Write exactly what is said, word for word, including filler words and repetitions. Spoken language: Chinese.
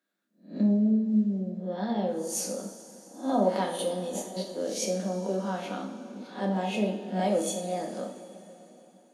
嗯，原来如此。那我感觉你在这个行程规划上还蛮是蛮有经验的。